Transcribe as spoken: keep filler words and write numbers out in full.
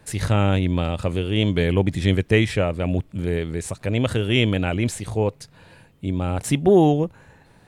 שיחה עם החברים בלובי תשעים ותשע ושחקנים אחרים מנהלים שיחות עם הציבור,